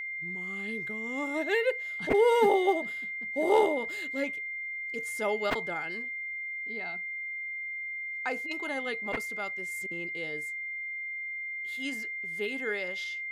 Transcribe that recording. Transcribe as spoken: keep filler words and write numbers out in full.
my God. Oh, oh, like, it's so well done. Yeah. I think what I like most about this scene is he's Vader-ish